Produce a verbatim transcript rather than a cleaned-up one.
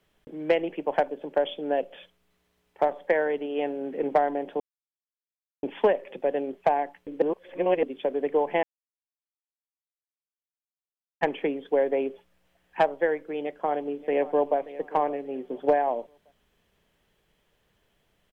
Many people have this impression that prosperity and environmental conflict, but in fact, they look at each other. They go hand in countries where they have very green economies, they have robust economies as well.